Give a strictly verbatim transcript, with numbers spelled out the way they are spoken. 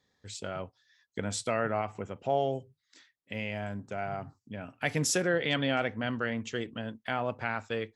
So I'm going to start off with a poll. And, uh, you know, I consider amniotic membrane treatment allopathic